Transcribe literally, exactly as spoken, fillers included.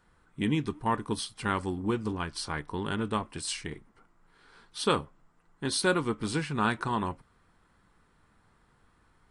You need the particles to travel with the light cycle and adopt its shape. So, instead of a position icon up